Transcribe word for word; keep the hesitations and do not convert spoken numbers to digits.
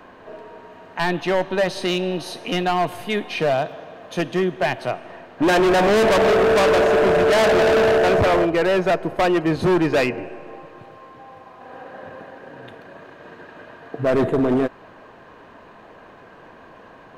and your blessings in our future to do better. Na ninamuomba Mungu kwamba siku zijazo kanisa la Uingereza tufanye vizuri zaidi. Bariki mwenyewe.